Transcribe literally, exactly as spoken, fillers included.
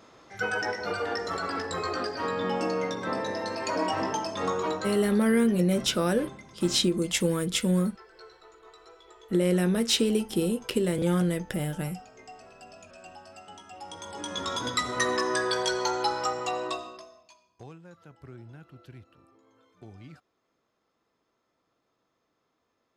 Lela marangene chol kichibu chuan chuan. Lela machili ki kila nyone pere. Όλα τα πρωινά του Τρίτου. Ο ήχος